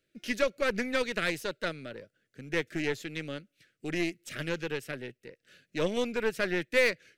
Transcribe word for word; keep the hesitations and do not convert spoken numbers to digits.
기적과 능력이 다 있었단 말이에요. 근데 그 예수님은 우리 자녀들을 살릴 때, 영혼들을 살릴 때